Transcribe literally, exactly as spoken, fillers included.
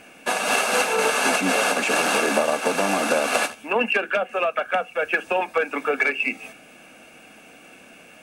Barack Obama de atac. Nu încercați să-l atacați pe acest om pentru că greșiți.